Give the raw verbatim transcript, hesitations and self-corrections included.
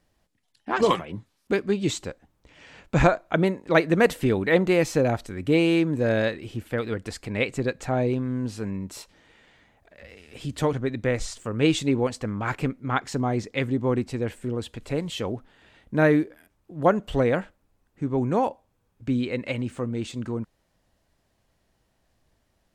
That's Go fine. But we're used to it. But, I mean, like the midfield, M D S said after the game that he felt they were disconnected at times, and he talked about the best formation. He wants to mac- maximise everybody to their fullest potential. Now, one player who will not be in any formation going